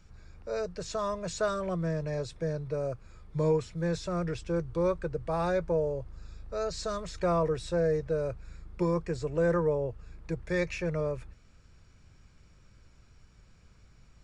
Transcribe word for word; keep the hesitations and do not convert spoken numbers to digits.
Uh, the Song of Solomon has been the most misunderstood book of the Bible. Uh, some scholars say the book is a literal depiction of